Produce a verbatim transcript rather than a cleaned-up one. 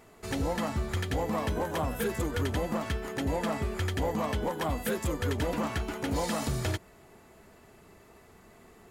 One round, one round, one round, victory. One round, one round, one round, one round, victory. One round, one round.